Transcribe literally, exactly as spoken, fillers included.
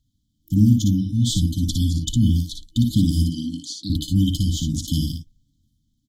The new generation contains a tweaked, decommitted and communications key.